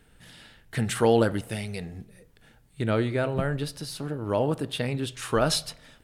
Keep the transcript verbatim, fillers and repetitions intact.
control everything. And, you know, you got to learn just to sort of roll with the changes, trust